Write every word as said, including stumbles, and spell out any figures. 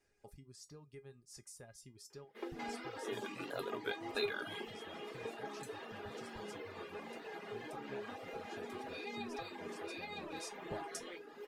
He was still given success. He was still a little bit later. But